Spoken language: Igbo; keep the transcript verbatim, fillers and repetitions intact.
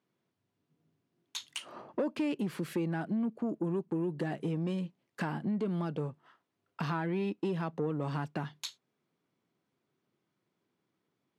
Oke ifufe na nnukwu urukpuru ga-eme ka ndị mmadụ ghara ịhapụ ụlọ ha taa.